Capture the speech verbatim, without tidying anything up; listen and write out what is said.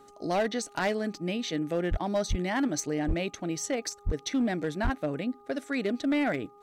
largest island nation voted almost unanimously on May twenty-sixth, with two members not voting, for the freedom to marry.